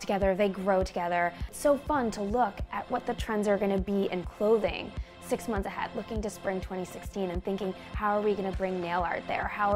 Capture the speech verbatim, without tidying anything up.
together, they grow together. It's so fun to look at what the trends are going to be in clothing six months ahead, looking to spring twenty sixteen and thinking, how are we going to bring nail art there? How